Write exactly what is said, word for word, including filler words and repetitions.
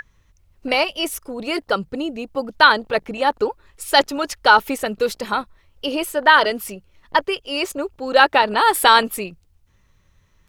ਮੈਂ ਇਸ courier company ਦੀ ਭੁਗਤਾਨ ਪ੍ਰਕਿਰਿਆ ਤੋਂ ਸੱਚਮੁੱਚ ਕਾਫ਼ੀ ਸੰਤੁਸ਼ਟ ਹਾਂ। ਇਹ ਸਧਾਰਨ ਸੀ ਅਤੇ ਇਸ ਨੂੰ ਪੂਰਾ ਕਰਨਾ ਆਸਾਨ ਸੀ।